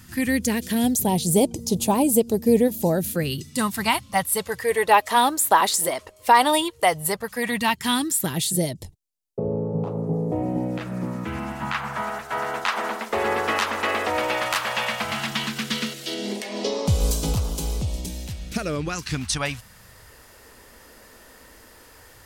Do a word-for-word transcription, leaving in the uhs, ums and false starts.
ZipRecruiter.com slash zip to try ZipRecruiter for free. Don't forget, that's ZipRecruiter.com slash zip. Finally, that's ZipRecruiter.com slash zip. Hello and welcome to a